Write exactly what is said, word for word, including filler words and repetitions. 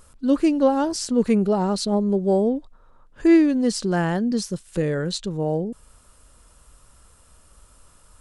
Looking glass, looking glass on the wall, who in this land is the fairest of all?